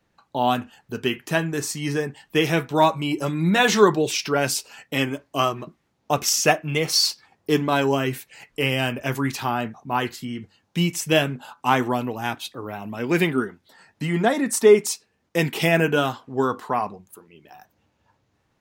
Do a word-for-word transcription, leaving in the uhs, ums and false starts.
on the Big Ten this season. They have brought me immeasurable stress and um, upsetness in my life, and every time my team beats them, I run laps around my living room. The United States and Canada were a problem for me, Matt.